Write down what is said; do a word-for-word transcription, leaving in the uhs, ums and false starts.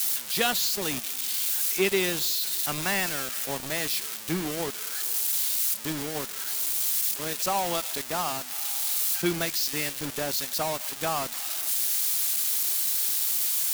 justly. It is a manner or measure, due order, due order. Well, it's all up to God who makes it in, who doesn't. It's all up to God.